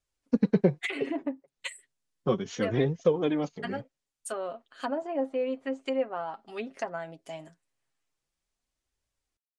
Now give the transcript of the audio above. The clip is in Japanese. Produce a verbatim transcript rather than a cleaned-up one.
そうですよでも、ね。そうなりますよ話ね。そう、話が成立してればもういいかな、みたいな。